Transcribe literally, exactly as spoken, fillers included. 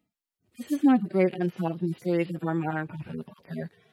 This is one of the great unsolved mysteries of our modern popular culture.